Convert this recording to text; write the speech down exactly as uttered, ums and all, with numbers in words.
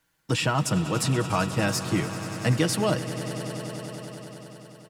The shots on What's in Your Podcast queue. And guess what?